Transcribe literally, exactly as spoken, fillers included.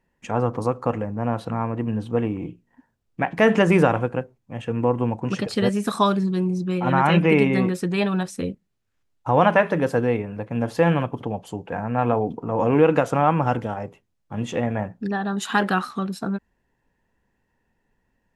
مش عايز اتذكر لان انا الثانويه العامه دي بالنسبه لي ما- كانت لذيذه على فكره عشان برضو ما ما اكونش كانتش كده. لذيذة خالص بالنسبة لي، انا انا عندي، تعبت جدا جسديا ونفسيا. هو انا تعبت جسديا لكن نفسيا انا كنت مبسوط. يعني انا لو لو قالوا لي ارجع ثانويه عامه هرجع عادي، ما عنديش اي مانع. لا انا مش هرجع خالص انا.